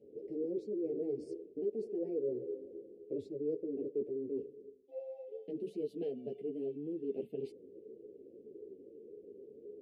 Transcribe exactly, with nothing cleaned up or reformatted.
El camió no sabia res, va tastar l'aigua, però s'havia convertit en vi. Entusiasmat va cridar al nuvi per felicitar.